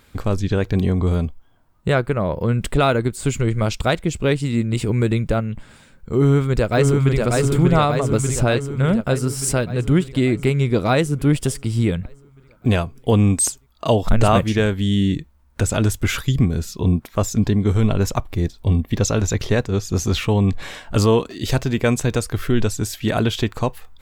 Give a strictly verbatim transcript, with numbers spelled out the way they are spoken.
quasi direkt in ihrem Gehirn. Ja, genau. Und klar, da gibt es zwischendurch mal Streitgespräche, die nicht unbedingt dann mit der Reise unbedingt was Reise zu tun haben, Reise, aber es ist halt, ne? Also es ist halt eine durchgängige Reise durch das Gehirn. Ja, und auch Eines da Menschen. wieder, wie das alles beschrieben ist und was in dem Gehirn alles abgeht und wie das alles erklärt ist, das ist schon, also ich hatte die ganze Zeit das Gefühl, das ist wie Alles steht Kopf.